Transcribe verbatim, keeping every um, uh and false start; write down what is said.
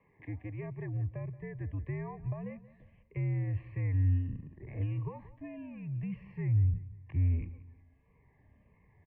que quería preguntarte, te tuteo, ¿vale? Es el, el gospel, dicen que